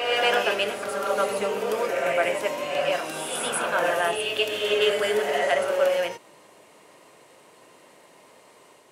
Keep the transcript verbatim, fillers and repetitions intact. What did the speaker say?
Pero también está una opción nude que me parece hermosísima, ¿verdad? Así que eh, pueden utilizar esto por obviamente.